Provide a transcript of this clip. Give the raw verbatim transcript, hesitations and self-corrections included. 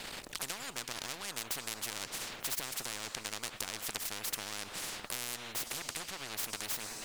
And I remember I went into Ninja just after they opened, and I met Dave for the first time, and he'll, he'll probably listen to this, and